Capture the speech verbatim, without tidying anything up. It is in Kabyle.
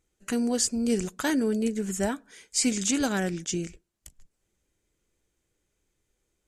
Yeqqim wass-nni d lqanun i lebda si lǧil ɣer lǧil.